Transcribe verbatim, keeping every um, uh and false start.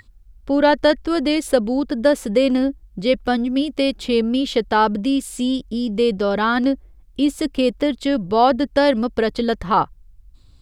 पुरातत्व दे सबूत दसदे न जे पंजमीं ते छेमीं शताब्दी सी ई दे दौरान इस खेतर च बौद्ध धर्म प्रचलत हा।